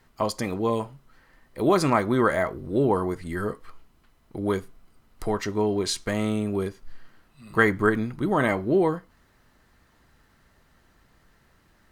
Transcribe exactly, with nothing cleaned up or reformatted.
I was thinking, well, it wasn't like we were at war with Europe, with Portugal, with Spain, with Great Britain. We weren't at war.